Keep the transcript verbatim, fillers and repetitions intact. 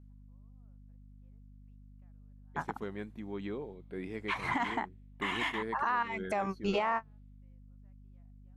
Ese fue mi antiguo yo. Te dije que cambié. Te dije que desde que me Ah, mudé de ciudad. cambiar.